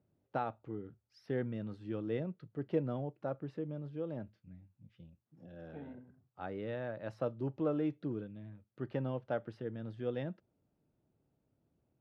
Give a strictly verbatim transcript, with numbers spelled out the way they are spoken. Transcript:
por ser menos violento, por que não optar por ser menos violento, né? Enfim, é, aí é essa dupla leitura, né? Por que não optar por ser menos violento?